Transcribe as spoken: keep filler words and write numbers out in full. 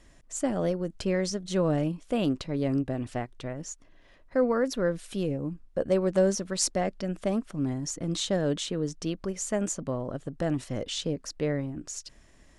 Sally, with tears of joy, thanked her young benefactress. Her words were few, but they were those of respect and thankfulness, and showed she was deeply sensible of the benefit she experienced.